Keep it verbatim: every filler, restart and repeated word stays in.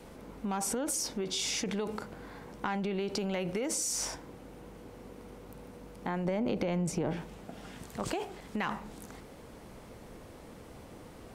muscles, which should look undulating like this, and then it ends here. Okay, now